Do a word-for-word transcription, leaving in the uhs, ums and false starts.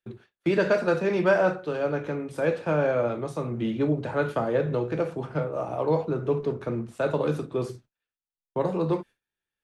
في دكاترة تاني بقى ت أنا كان ساعتها مثلًا بيجيبوا امتحانات في عيادنا وكده، فأروح للدكتور كان ساعتها رئيس القسم، فاروح للدك